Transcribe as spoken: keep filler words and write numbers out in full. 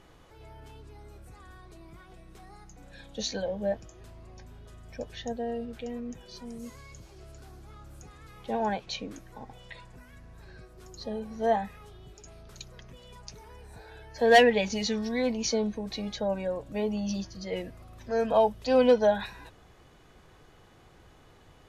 Just a little bit. Drop shadow again, same. Don't want it too dark. So there. So there it is. It's a really simple tutorial, really easy to do. Um, I'll do another